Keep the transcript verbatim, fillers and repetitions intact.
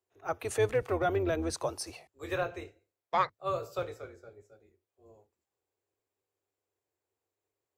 आपकी favourite programming language कौन सी है? Gujarati. Oh sorry sorry sorry sorry